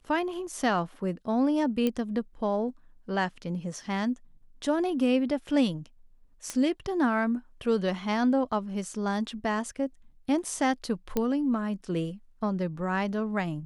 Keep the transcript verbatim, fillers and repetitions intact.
Find himself with only a bit of the pole left in his hand, Johnny gave it a fling, slipped an arm through the handle of his lunch basket, and set to pulling mightily on the bridle rein.